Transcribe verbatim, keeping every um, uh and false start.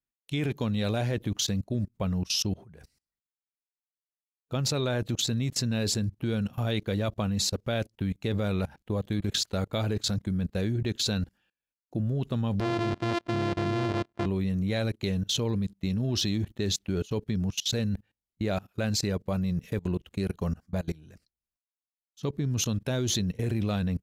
Kirkon ja lähetyksen kumppanuussuhde. Kansanlähetyksen itsenäisen työn aika Japanissa päättyi keväällä tuhatyhdeksänsataakahdeksankymmentäyhdeksän, kun muutama vuoden jälkeen solmittiin uusi yhteistyösopimus sen ja Länsi-Japanin Evolut-kirkon välille. Sopimus on täysin erilainen